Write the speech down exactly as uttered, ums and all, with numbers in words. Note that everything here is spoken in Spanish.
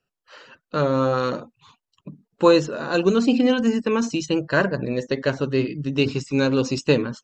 Ah, pues algunos ingenieros de sistemas sí se encargan, en este caso, de, de- de gestionar los sistemas.